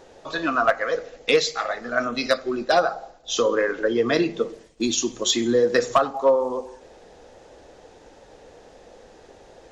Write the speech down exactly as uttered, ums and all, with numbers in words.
No ha tenido nada que ver. Es a raíz de la noticia publicada sobre el rey emérito y sus posibles desfalcos